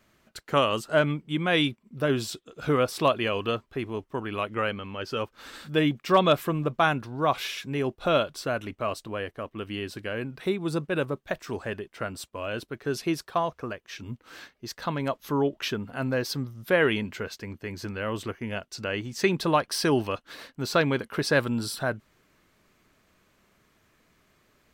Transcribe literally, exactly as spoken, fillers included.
to cars. Um, you may, those who are slightly older, people probably like Graham and myself, the drummer from the band Rush, Neil Peart, sadly passed away a couple of years ago, and he was a bit of a petrol head, it transpires, because his car collection is coming up for auction, and there's some very interesting things in there I was looking at today. He seemed to like silver, in the same way that Chris Evans had